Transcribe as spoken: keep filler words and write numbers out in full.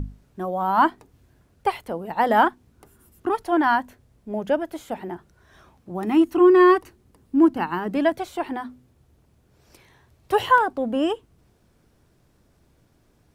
نواة تحتوي على بروتونات موجبة الشحنة ونيترونات متعادلة الشحنة، تحاط